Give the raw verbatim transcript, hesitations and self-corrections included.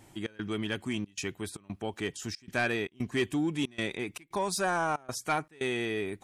del duemilaquindici e questo non può che suscitare inquietudine. E che cosa state